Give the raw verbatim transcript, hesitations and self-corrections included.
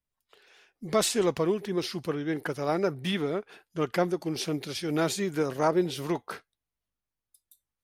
Va ser la penúltima supervivent catalana viva del camp de concentració nazi de Ravensbrück.